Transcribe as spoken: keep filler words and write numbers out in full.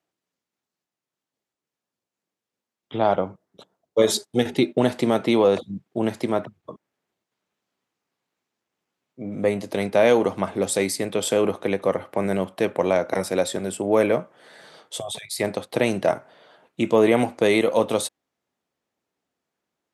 Claro. Pues un esti un estimativo de un estimativo veinte, treinta euros, más los seiscientos euros que le corresponden a usted por la cancelación de su vuelo, son seiscientos treinta. Y podríamos pedir otros